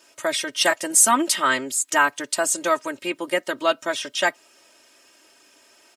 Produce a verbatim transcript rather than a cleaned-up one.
pressure checked. And sometimes, Doctor Tussendorf, when people get their blood pressure checked,